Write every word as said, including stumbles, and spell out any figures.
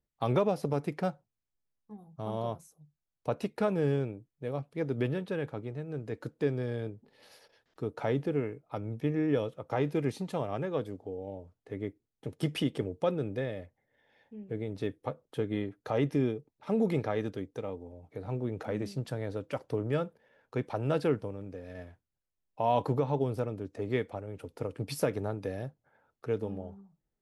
안 가봤어, 바티칸? 어, 안 아, 가봤어. 바티칸은 내가 그래도 몇 년 전에 가긴 했는데, 그때는 그 가이드를 안 빌려, 아, 가이드를 신청을 안 해가지고 되게 좀 깊이 있게 못 봤는데, 음, 여기 이제 바- 저기 가이드, 한국인 가이드도 있더라고. 그래서 한국인 가이드 음, 신청해서 쫙 돌면 거의 반나절 도는데, 아, 그거 하고 온 사람들 되게 반응이 좋더라고. 좀 비싸긴 한데, 그래도 뭐, 음.